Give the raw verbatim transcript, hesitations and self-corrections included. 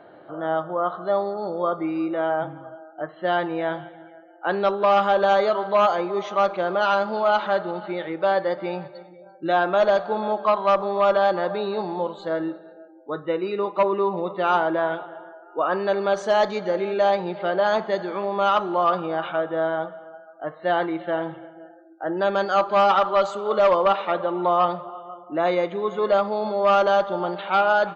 أخذناه أخذا وبيلا. الثانية أن الله لا يرضى أن يشرك معه أحد في عبادته، لا ملك مقرب ولا نبي مرسل. والدليل قوله تعالى: وأن المساجد لله فلا تدعوا مع الله أحدا. الثالثة أن من أطاع الرسول ووحد الله لا يجوز له موالاة من حاد